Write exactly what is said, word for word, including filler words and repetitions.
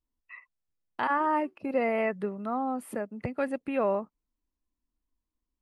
Ai, credo. Nossa, não tem coisa pior.